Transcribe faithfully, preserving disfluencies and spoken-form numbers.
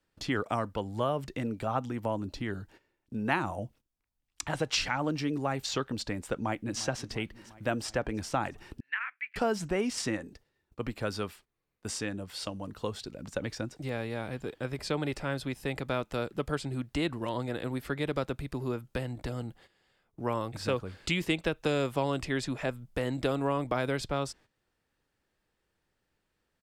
our beloved and godly volunteer, now has a challenging life circumstance that might necessitate them stepping aside. Not because they sinned, but because of the sin of someone close to them. Does that make sense? Yeah, yeah. I, th- I think so many times we think about the, the person who did wrong, and, and we forget about the people who have been done wrong. Exactly. So do you think that the volunteers who have been done wrong by their spouse